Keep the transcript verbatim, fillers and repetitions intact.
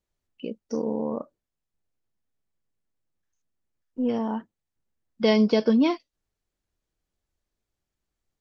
gitu. Ya, dan jatuhnya